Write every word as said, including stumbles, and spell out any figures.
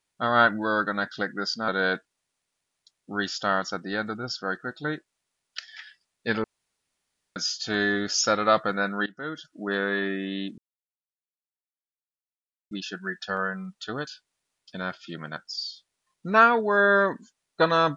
Alright, we're gonna click this now that it restarts at the end of this very quickly. It'll us to set it up and then reboot. We we should return to it in a few minutes. Now we're gonna